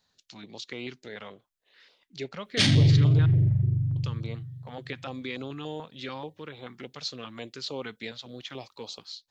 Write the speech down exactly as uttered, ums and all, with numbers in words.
tuvimos que ir, pero yo creo que es cuestión de también, como que también uno, yo, por ejemplo, personalmente sobrepienso mucho las cosas.